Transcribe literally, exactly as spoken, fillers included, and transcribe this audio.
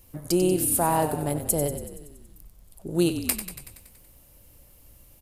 defragmented, weak.